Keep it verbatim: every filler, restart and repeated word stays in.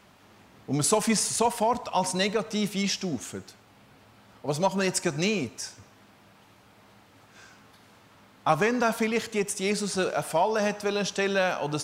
Und man so viel, sofort als negativ einstuft. Aber was machen wir jetzt gerade nicht? Auch wenn da vielleicht jetzt Jesus eine Falle hat stellen oder